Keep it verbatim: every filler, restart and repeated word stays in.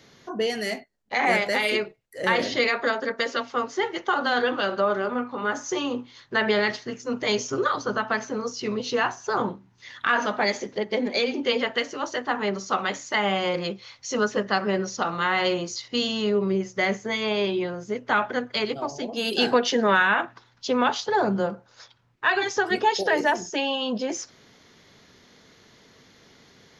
saber, né? E É, até aí, fica. aí É, chega pra outra pessoa falando, você viu tal dorama? Eu, dorama? Como assim? Na minha Netflix não tem isso, não. Só tá aparecendo nos filmes de ação. Ah, só aparece entretenimento. Ele entende até se você tá vendo só mais série, se você tá vendo só mais filmes, desenhos e tal, pra ele conseguir e nossa, continuar te mostrando. Agora, sobre que questões coisa. assim, de